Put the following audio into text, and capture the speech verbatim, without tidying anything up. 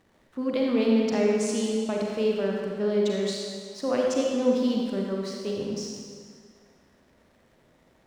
Food and raiment I receive by the favor of the villagers, so I take no heed for those things.